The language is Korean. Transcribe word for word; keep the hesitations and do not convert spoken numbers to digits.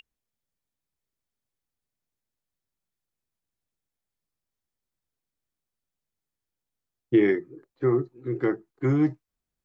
예, 저, 그러니까 그